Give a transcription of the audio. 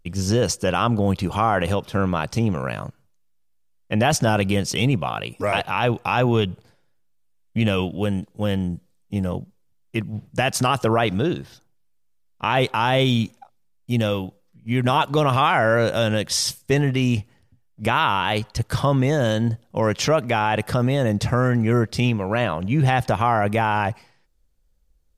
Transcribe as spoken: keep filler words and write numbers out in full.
exist that I'm going to hire to help turn my team around. And that's not against anybody. Right. I, I, I would, you know, when, when, you know, it, that's not the right move. I, I, you know, you're not going to hire an Xfinity guy to come in or a truck guy to come in and turn your team around. You have to hire a guy